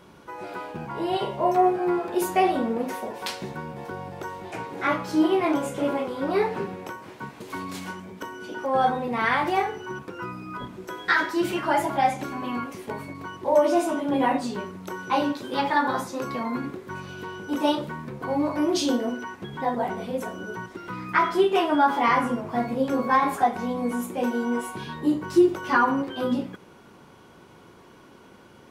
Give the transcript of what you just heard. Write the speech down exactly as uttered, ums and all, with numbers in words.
E um espelhinho muito fofo. Aqui na minha escrivaninha ficou a luminária. Aqui ficou essa frase que também é muito fofa. Hoje é sempre o melhor dia. Aí aqui tem aquela bolsinha que eu amo. E tem um andinho da guarda rezando. Aqui tem uma frase no quadrinho, vários quadrinhos, espelhinhos e keep calm and